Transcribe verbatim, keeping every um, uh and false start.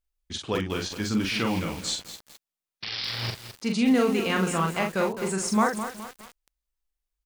This playlist is in the show notes. Did you know the Amazon Echo is a smart